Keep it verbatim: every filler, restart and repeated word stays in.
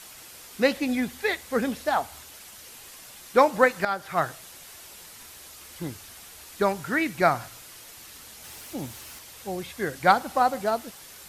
making you fit for himself. Don't break God's heart. Hmm. Don't grieve God. Hmm. Holy Spirit. God the Father, God the